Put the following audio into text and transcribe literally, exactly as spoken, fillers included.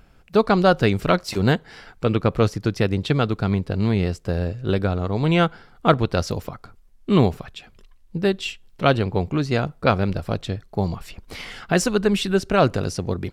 Deocamdată infracțiune, pentru că prostituția, din ce mi-aduc aminte, nu este legală în România, ar putea să o facă. Nu o face. Deci, tragem concluzia că avem de-a face cu o mafie. Hai să vedem și despre altele să vorbim.